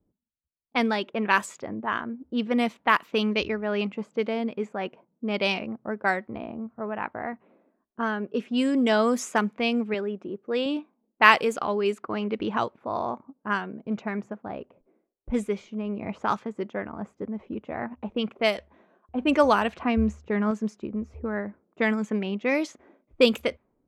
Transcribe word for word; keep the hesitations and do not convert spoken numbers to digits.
and like invest in them, even if that thing that you're really interested in is like knitting or gardening or whatever. Um, if you know something really deeply, that is always going to be helpful um, in terms of like positioning yourself as a journalist in the future. I think that I think a lot of times journalism students who are journalism majors think that